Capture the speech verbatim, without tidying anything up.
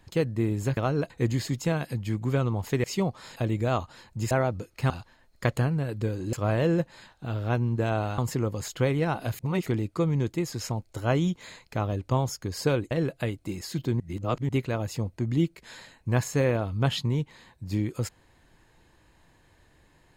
quête des Akral et du soutien du gouvernement fédération à l'égard d'Arab Katan de l'Israël. Randa Council of Australia a affirmé que les communautés se sentent trahies car elles pensent que seule elle a été soutenue des déclarations publiques. Nasser Machni du